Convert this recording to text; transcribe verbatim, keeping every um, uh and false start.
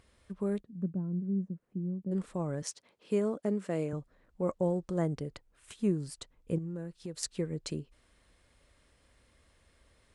Toward the boundaries of field and forest, hill and vale were all blended, fused in murky obscurity.